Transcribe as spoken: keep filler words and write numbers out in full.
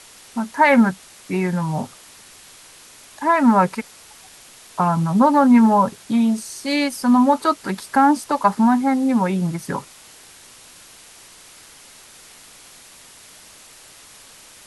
まあ、タイムっていうのも、タイムは結構、あの、喉にもいいし、そのもうちょっと気管支とかその辺にもいいんですよ。